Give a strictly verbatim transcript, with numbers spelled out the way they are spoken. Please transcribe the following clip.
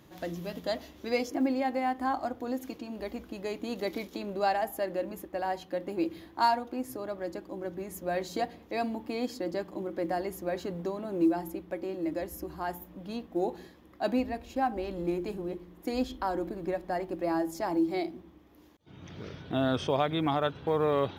पंजीबद्ध कर विवेचना में लिया गया था और पुलिस की टीम गठित की गई थी। गठित टीम द्वारा सरगर्मी से तलाश करते हुए आरोपी सौरभ रजक उम्र बीस वर्ष एवं मुकेश रजक उम्र पैंतालीस वर्ष दोनों निवासी पटेल नगर सुहासगी को अभिरक्षा में लेते हुए शेष आरोपी की गिरफ्तारी के प्रयास जारी हैं। सुहागी महाराजपुर